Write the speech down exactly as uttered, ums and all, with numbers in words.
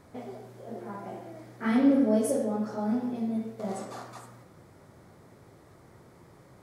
A prophet. I am the voice of one calling in the desert.